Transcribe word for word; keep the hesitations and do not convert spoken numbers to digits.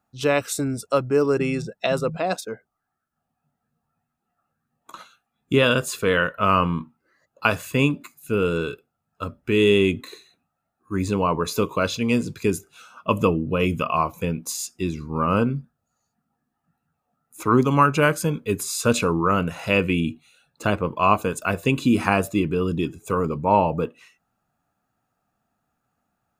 Jackson's abilities as a passer. Yeah, that's fair. Um, I think the a big reason why we're still questioning it is because of the way the offense is run through Lamar Jackson. It's such a run-heavy type of offense. I think he has the ability to throw the ball, but